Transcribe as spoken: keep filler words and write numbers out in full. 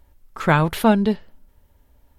crowdfunde,